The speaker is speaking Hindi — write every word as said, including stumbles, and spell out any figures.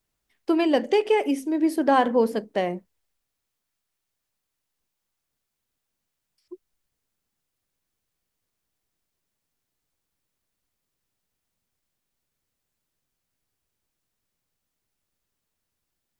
तुम्हें लगता है क्या इसमें भी सुधार हो सकता है?